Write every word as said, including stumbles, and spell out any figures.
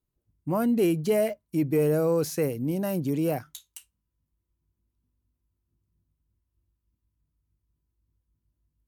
Monday jẹ́ ìbẹ̀rẹ̀ ọ̀sẹ̀ ní Nàìjíríà.